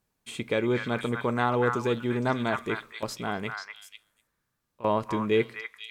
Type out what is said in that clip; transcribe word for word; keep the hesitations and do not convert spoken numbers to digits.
sikerült, mert amikor nála volt az egy gyűrű, nem merték használni a tündék.